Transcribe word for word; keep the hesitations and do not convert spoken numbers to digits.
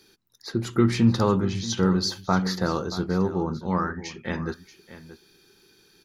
Subscription television service Foxtel is available in Orange and the